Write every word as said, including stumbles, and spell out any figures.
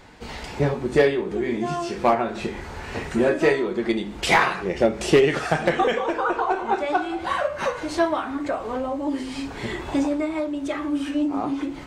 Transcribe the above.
你要不介意，我就跟你一起放上去；你要介意，我就给你啪脸上贴一块。我再去，去上网上找个劳工局，他现在还没加出去呢。啊